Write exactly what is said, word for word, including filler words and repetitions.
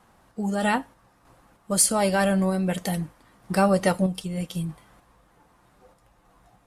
Udara osoa igaro nuen bertan, gau eta egun kideekin.